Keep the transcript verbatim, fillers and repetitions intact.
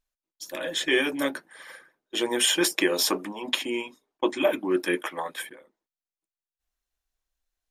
Zdaje się jednak, że nie wszystkie osobniki podległy tej klątwie.